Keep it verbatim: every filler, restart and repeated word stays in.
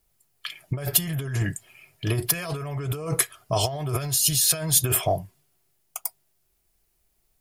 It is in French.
Mathilde lut: Les terres de Languedoc rendent vingt-six cents de francs.